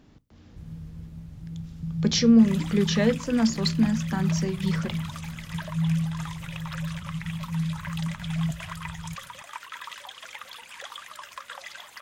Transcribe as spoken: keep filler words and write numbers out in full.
Почему не включается насосная станция «Вихрь»?